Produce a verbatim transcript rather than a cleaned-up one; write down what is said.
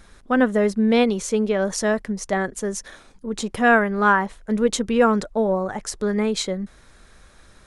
one of those many singular circumstances which occur in life and which are beyond all explanation.